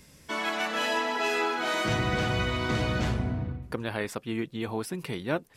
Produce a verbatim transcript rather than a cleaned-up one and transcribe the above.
今日係十二月二號星期一，